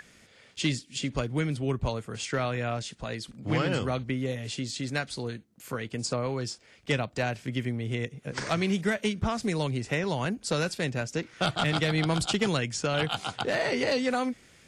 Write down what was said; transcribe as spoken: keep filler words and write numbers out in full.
She's she played women's water polo for Australia. She plays women's wow. rugby. Yeah, she's she's an absolute freak. And so I always get up Dad for giving me hair. I mean, he gra- he passed me along his hairline, so that's fantastic, and gave me Mum's chicken legs. So yeah, yeah, you know.